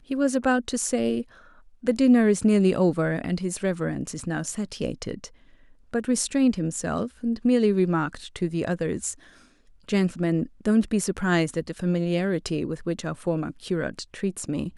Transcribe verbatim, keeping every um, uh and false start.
He was about to say, "The dinner is nearly over, and his reverence is now satiated," but restrained himself and merely remarked to the others, "Gentlemen, don't be surprised at the familiarity with which our former curate treats me.